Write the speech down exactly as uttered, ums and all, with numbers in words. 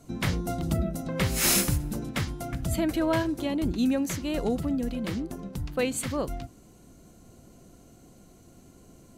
샘표와 함께하는 이명숙의 오 분 요리는 페이스북